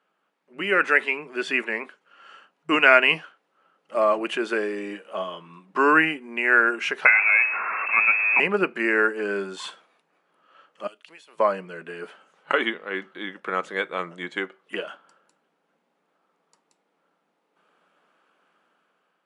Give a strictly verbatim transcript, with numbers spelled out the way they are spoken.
We are drinking this evening Unani, uh, which is a um, brewery near Chicago. The name of the beer is... Uh, give me some volume there, Dave. How are you, are you, are you pronouncing it on YouTube? Yeah.